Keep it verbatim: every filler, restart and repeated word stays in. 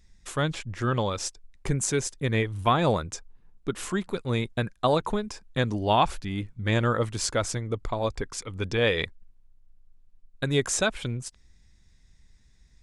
French journalists consist in a violent, but frequently an eloquent and lofty manner of discussing the politics of the day, and the exceptions